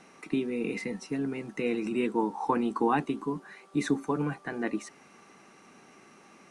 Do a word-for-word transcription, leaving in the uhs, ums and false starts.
Escribe esencialmente el griego jónico ático y su forma estandarizada.